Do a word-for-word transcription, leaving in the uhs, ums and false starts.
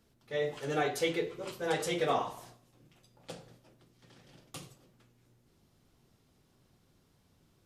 Okay, and then I take it, oops, then I take it off.